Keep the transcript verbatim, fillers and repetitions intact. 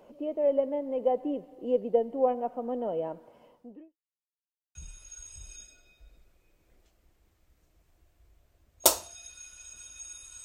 Tjetër element negativ i evidentuar nga F M N-ja.